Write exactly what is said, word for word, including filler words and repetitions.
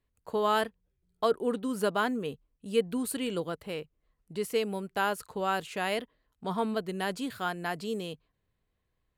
کھوار اور اردو زبان میں یہ دوسری لغت ہے جسے ممتاز کھوار شاعر محمد ناجی خان ناجی نے